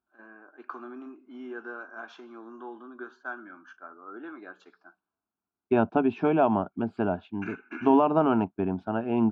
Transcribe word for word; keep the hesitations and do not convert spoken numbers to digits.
e, ekonominin iyi ya da her şeyin yolunda olduğunu göstermiyormuş galiba. Öyle mi gerçekten? Ya tabii şöyle ama mesela şimdi dolardan örnek vereyim sana en